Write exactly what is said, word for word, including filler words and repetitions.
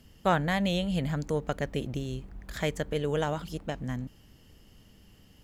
ก่อนหน้านี้ยังเห็นทำตัวปกติดีใครจะไปรู้ล่ะว่าเขาคิดแบบนั้น